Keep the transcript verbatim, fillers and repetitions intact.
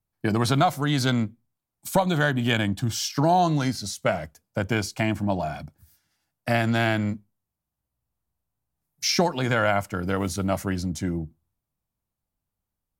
You know, there was enough reason from the very beginning to strongly suspect that this came from a lab. And then shortly thereafter, there was enough reason to